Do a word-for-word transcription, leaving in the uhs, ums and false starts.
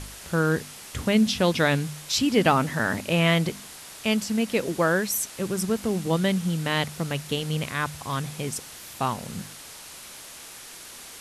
her twin children, cheated on her. And and to make it worse, it was with a woman he met from a gaming app on his phone.